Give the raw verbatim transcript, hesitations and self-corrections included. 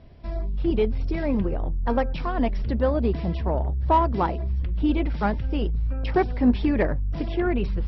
heated steering wheel, electronic stability control, fog lights, heated front seats, trip computer, security system.